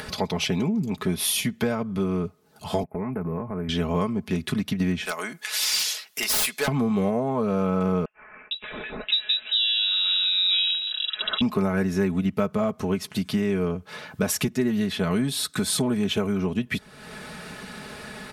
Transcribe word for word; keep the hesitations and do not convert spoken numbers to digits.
trente ans chez nous, donc euh, superbe rencontre d'abord avec Jérôme et puis avec toute l'équipe des Vieilles Charrues, et super moment euh, qu'on a réalisé avec Willy Papa pour expliquer euh, bah, ce qu'étaient les Vieilles Charrues, ce que sont les Vieilles Charrues aujourd'hui depuis